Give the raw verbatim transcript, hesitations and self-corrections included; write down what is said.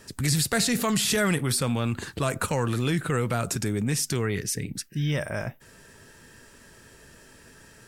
Because especially if I'm sharing it with someone like Coral and Luca are about to do in this story, it seems. Yeah.